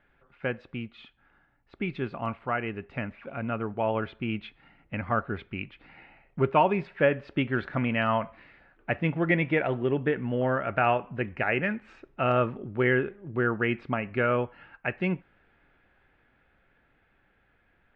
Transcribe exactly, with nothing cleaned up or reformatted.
Fed speech speeches on Friday the tenth, another Waller speech and Harker speech. With all these Fed speakers coming out, I think we're going to get a little bit more about the guidance of where where rates might go. I think